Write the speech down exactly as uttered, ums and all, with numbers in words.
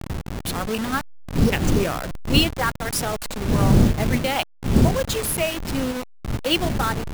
Are we not? Yes, we are. We adapt ourselves to the world every day. What would you say to able-bodied